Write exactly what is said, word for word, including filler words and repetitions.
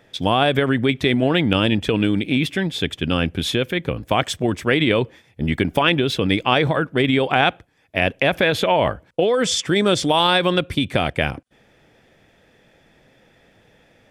It's live every weekday morning, nine until noon Eastern, six to nine Pacific on Fox Sports Radio. And you can find us on the iHeartRadio app at F S R or stream us live on the Peacock app.